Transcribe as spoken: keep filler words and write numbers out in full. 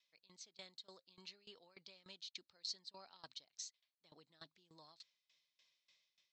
for incidental injury or damage to persons or objects that would not be lawful